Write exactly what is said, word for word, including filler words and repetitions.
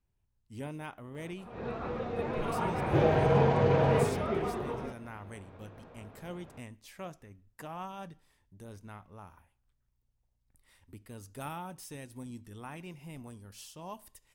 You're not ready. The person is not ready. The circumstances are not ready. But be encouraged and trust that God does not lie. Because God says when you delight in him, when you're soft